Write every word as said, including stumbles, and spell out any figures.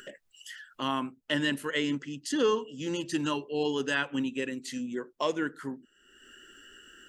Um, and then for A M P two, you need to know all of that when you get into your other career